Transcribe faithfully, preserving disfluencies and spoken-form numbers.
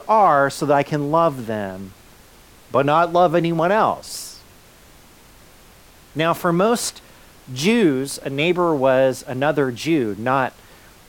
are so that I can love them, but not love anyone else. Now, for most Jews, a neighbor was another Jew, not